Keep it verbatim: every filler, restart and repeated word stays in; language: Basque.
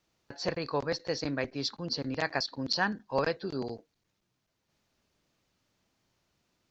Atzerriko beste zenbait hizkuntzen irakaskuntzan hobetu dugu.